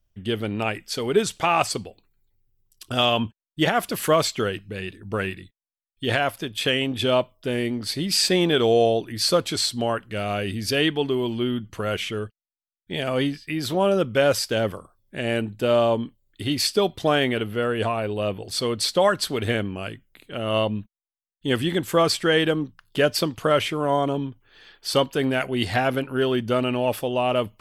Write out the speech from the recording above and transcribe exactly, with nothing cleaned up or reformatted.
given night. So it is possible. Um, you have to frustrate Brady. You have to change up things. He's seen it all. He's such a smart guy. He's able to elude pressure. You know, he's, he's one of the best ever. And um, he's still playing at a very high level. So it starts with him, Mike. Um, you know, if you can frustrate him, get some pressure on him, something that we haven't really done an awful lot of